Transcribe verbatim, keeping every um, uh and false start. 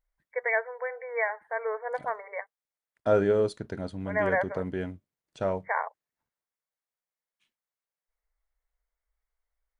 Que tengas un buen día. Saludos a la familia. Adiós, que tengas un buen Un día tú abrazo. también. Chao. Chao.